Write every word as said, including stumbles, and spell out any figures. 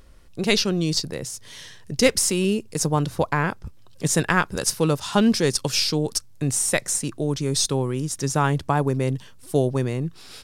In case you're new to this, Dipsea is a wonderful app. It's an app that's full of hundreds of short and sexy audio stories designed by women for women.